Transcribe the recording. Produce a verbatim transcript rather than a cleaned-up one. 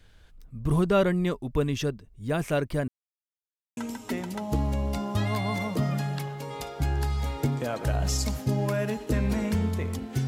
बृहदारण्य उपनिषद यासारख्या